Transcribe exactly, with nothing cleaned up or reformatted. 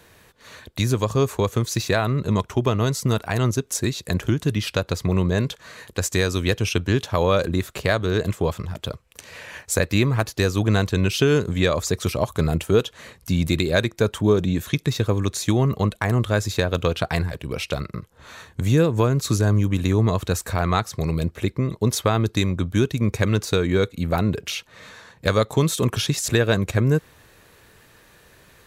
Diese Woche vor fünfzig Jahren, im Oktober neunzehnhunderteinundsiebzig, enthüllte die Stadt das Monument, das der sowjetische Bildhauer Lew Kerbel entworfen hatte. Seitdem hat der sogenannte Nischel, wie er auf Sächsisch auch genannt wird, die D D R-Diktatur, die friedliche Revolution und einunddreißig Jahre deutsche Einheit überstanden. Wir wollen zu seinem Jubiläum auf das Karl-Marx-Monument blicken, und zwar mit dem gebürtigen Chemnitzer Jörg Iwanditsch. Er war Kunst- und Geschichtslehrer in Chemnitz.